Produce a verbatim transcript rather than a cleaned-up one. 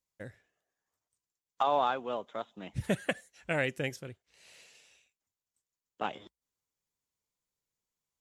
Oh, I will. Trust me. All right. Thanks, buddy. Bye.